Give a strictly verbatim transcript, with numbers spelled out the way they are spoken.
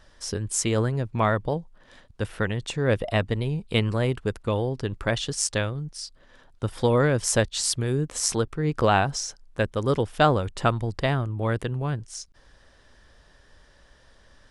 and ceiling of marble, the furniture of ebony inlaid with gold and precious stones, the floor of such smooth, slippery glass that the little fellow tumbled down more than once.